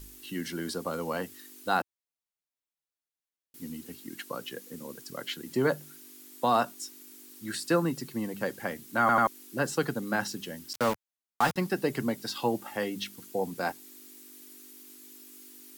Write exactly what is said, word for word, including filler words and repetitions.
huge loser, by the way. That you need a huge budget in order to actually do it, but you still need to communicate pain. Now, let's look at the messaging. So I think that they could make this whole page perform better.